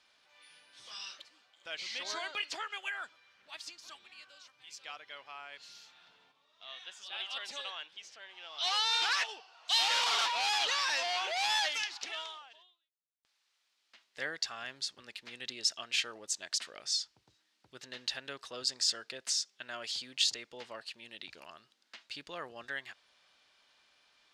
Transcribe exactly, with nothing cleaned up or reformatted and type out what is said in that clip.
The short, but tournament winner. Well, I've seen so many of those. He's got to go high. Oh, this is when he turns it on. He's turning it on. Oh! Oh! Oh! Oh my God! There are times when the community is unsure what's next for us. With Nintendo closing circuits and now a huge staple of our community gone, people are wondering how